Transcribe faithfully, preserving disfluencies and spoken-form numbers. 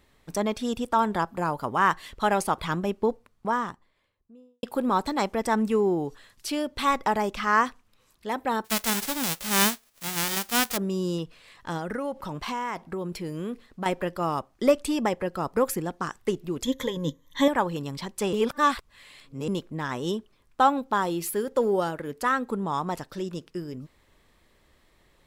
เจ้าหน้าที่ที่ต้อนรับเราค่ะว่าพอเราสอบถามไปปุ๊บว่ามีคุณหมอท่านไหนประจำอยู่ชื่อแพทย์อะไรคะและประจำช่วงไหนคะนะคะแล้วก็จะมีรูปของแพทย์รวมถึงใบประกอบเลขที่ใบประกอบโรคศิลปะติดอยู่ที่คลินิกให้เราเห็นอย่างชัดเจนค่ะคลินิกไหนต้องไปซื้อตัวหรือจ้างคุณหมอมาจากคลินิกอื่น